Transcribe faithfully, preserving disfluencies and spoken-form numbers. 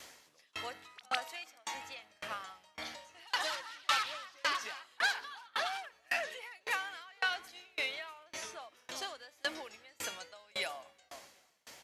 我呃追求是健康。